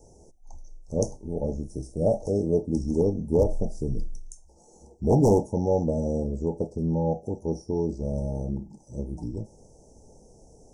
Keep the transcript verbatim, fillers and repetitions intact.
Hop, on rajoute cela et votre logilog doit fonctionner. Bon, mais autrement, ben, je vois pas tellement autre chose à, à vous dire.